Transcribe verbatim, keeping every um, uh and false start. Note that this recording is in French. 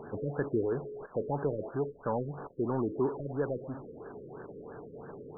Sa température, sa température change selon le taux adiabatique.